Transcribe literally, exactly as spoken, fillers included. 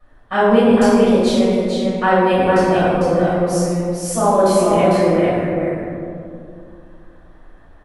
I went into the kitchen, I went into the rooms, solitude everywhere.